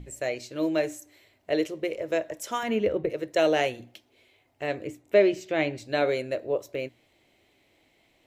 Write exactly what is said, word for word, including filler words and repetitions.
sensation, almost a little bit of a, a tiny little bit of a dull ache. Um, it's very strange knowing that what's been